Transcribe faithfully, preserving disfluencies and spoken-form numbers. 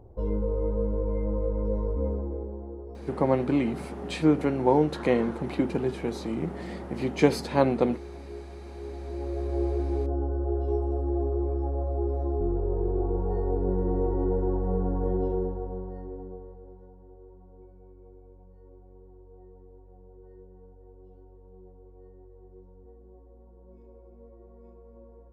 The common belief, children won't gain computer literacy if you just hand them